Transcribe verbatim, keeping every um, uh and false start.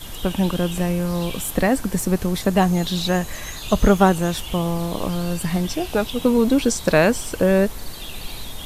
pewnego rodzaju stres, gdy sobie to uświadamiasz, że oprowadzasz po Zachęcie? Na pewno to był duży stres.